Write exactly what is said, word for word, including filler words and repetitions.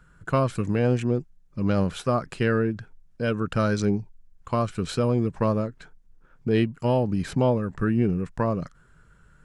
cost of management, amount of stock carried, advertising, cost of selling the product may all be smaller per unit of product.